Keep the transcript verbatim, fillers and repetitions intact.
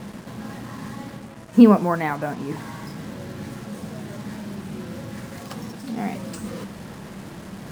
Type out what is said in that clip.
You want more now, don't you? Alright.